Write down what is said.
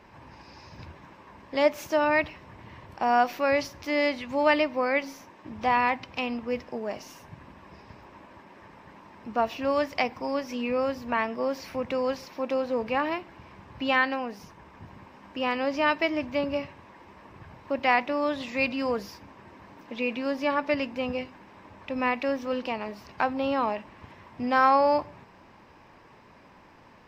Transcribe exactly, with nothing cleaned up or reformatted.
Let's start. uh, first uh, वो वाले words that end with os. buffaloes, echoes, heroes, mangoes, photos. photos हो गया है. pianos, pianos यहाँ पे लिख देंगे. potatoes, radios, radios यहाँ पे लिख देंगे. tomatoes, volcanoes. अब नहीं और. now